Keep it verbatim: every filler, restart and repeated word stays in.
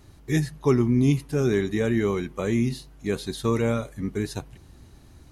Es columnista del diario El País y asesora empresas privadas.